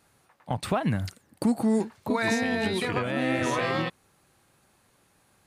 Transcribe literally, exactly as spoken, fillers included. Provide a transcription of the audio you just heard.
Antoine ? Coucou. Coucou. Ouais, je suis ouais.